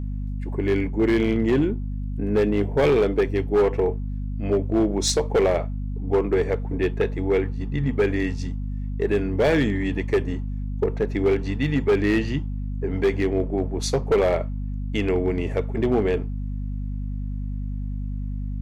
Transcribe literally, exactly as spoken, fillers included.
cukalel gorel ngel nani holla mbeke goto mo goobu sokola gondo e hakkunde tati walji ɗiɗi ɓaleji eɗen mbawi wiide kadi ko tati walji ɗiɗi ɓaleji mbege mo goobu sokola ino woni hakkunde mumen.